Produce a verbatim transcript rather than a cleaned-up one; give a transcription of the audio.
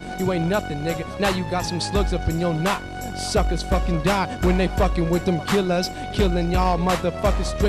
You ain't nothing, nigga. Now you got some slugs up in your knot. Suckers fucking die when they fucking with them killers. Killing y'all motherfuckers straight.